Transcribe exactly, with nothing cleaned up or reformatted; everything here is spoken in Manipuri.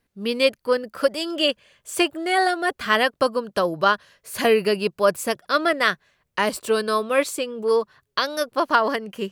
ꯃꯤꯅꯤꯠ ꯀꯨꯟ ꯈꯨꯗꯤꯡꯒꯤ ꯁꯤꯒꯅꯦꯜ ꯑꯃ ꯊꯥꯔꯛꯄꯒꯨꯝ ꯇꯧꯕ ꯁꯔꯒꯒꯤ ꯄꯣꯠꯁꯛ ꯑꯃꯅ ꯑꯦꯁꯇ꯭ꯔꯣꯅꯣꯃꯔꯁꯤꯡꯕꯨ ꯑꯉꯛꯄ ꯐꯥꯎꯍꯟꯈꯤ꯫